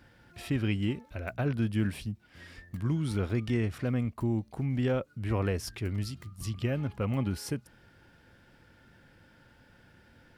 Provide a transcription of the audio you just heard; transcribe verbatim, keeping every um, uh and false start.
Février à la Halle de Dieulfi. Blues, reggae, flamenco, cumbia, burlesque, musique tzigane, pas moins de sept